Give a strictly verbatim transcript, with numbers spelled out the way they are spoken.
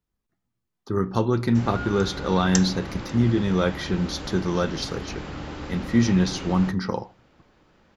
The Republican Populist Alliance had continued in elections to the legislature, and Fusionists won control.